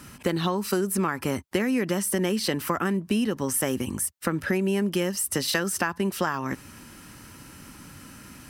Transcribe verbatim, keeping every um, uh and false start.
then Whole Foods Market. They're your destination for unbeatable savings, from premium gifts to show-stopping flour.